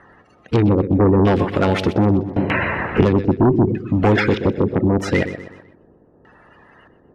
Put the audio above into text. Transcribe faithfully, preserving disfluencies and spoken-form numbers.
именно более новых, потому что там для Википедии большая часть информации